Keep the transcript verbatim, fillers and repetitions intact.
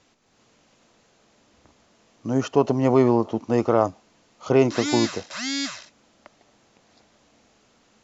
Ну и что ты мне вывела тут на экран? Хрень какую-то.